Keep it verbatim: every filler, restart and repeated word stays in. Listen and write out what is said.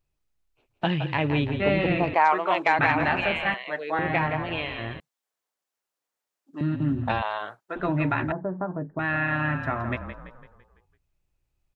Ơi, ai quy cũng cũng cũng cao lắm, cao cao đã xuất sắc vượt qua cao lắm nghe. Ừ. À, cuối cùng thì bạn đã xuất sắc vượt qua trò mình.